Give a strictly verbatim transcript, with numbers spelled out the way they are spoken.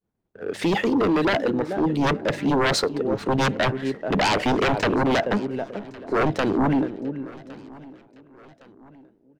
في حين ان لا، المفروض يبقى في وسط، المفروض يبقى نبقى عارفين امتى نقول لا وامتى نقول